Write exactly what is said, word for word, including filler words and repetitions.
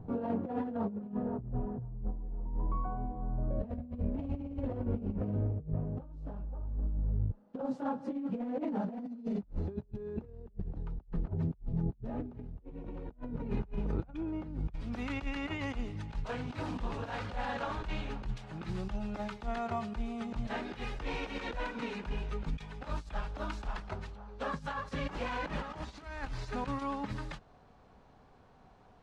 Don't stop till you get enough. Let me be. When you move like that on me, when you move like that on me, let me be, let me be. Don't stop, don't stop, don't stop till you get enough. No stress, no rules.